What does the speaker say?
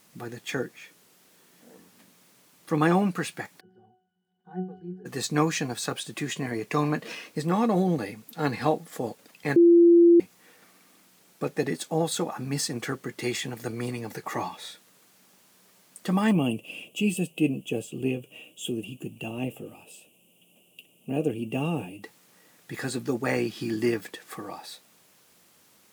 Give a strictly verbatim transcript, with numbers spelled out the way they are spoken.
by the church. From my own perspective, though, I believe that this notion of substitutionary atonement is not only unhelpful and but that it's also a misinterpretation of the meaning of the cross. To my mind, Jesus didn't just live so that he could die for us. Rather, he died because of the way he lived for us.